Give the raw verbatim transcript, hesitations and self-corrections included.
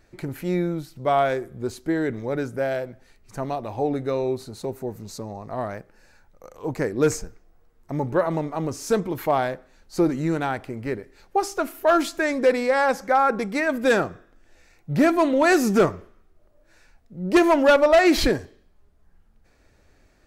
confused by the Spirit and what is that? He's talking about the Holy Ghost and so forth and so on. All right. Okay, listen. I'm going I'm I'm to simplify it so that you and I can get it. What's the first thing that he asked God to give them? Give them wisdom. Give them revelation.